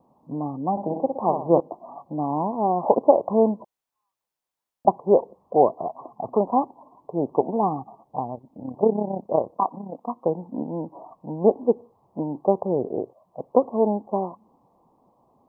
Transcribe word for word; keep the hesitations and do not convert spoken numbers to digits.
mà mang tính chất thảo dược, nó uh, hỗ trợ thêm đặc hiệu của uh, phương pháp thì cũng là uh, gây nên uh, tạo nên các cái miễn dịch uh, cơ thể uh, tốt hơn cho